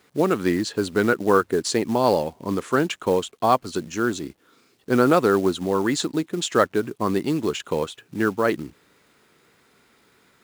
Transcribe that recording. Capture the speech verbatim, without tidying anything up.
One of these has been at work at Saint Malo on the French coast opposite Jersey, and another was more recently constructed on the English coast near Brighton.